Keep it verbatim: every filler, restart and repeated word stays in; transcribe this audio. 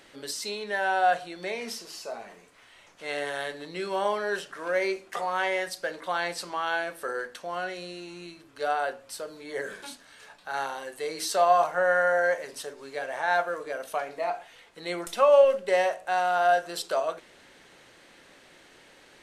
Messina Humane Society. And the new owners, great clients, been clients of mine for twenty, God, some years. Uh, they saw her and said, we got to have her, we got to find out. And they were told that uh, this dog